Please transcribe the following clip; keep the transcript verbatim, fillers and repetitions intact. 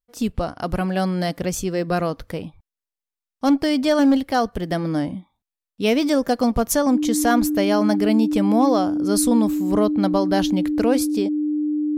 типа, обрамленная красивой бородкой. Он то и дело мелькал предо мной. Я видел, как он по целым часам стоял на граните мола, засунув в рот набалдашник трости,